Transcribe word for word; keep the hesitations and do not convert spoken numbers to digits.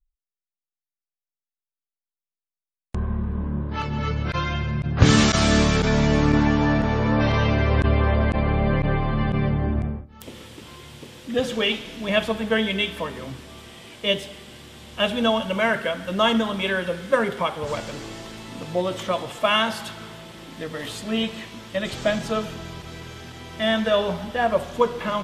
This week, we have something very unique for you. It's, as we know in America, the nine millimeter is a very popular weapon. The bullets travel fast, they're very sleek, inexpensive, and they'll they have a foot-pound